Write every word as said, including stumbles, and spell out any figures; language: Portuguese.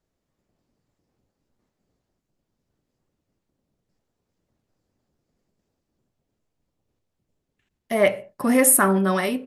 É correção, não é